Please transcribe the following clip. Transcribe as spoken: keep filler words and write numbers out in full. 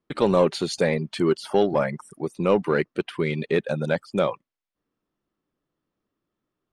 Musical note sustained to its full length, with no break between it and the next note.